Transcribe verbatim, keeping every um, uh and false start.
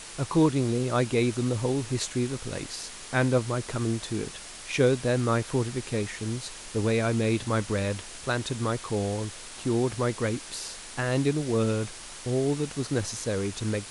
Accordingly I gave them the whole history of the place, and of my coming to it, showed them my fortifications, the way I made my bread, planted my corn, cured my grapes, and, in a word, all that was necessary to make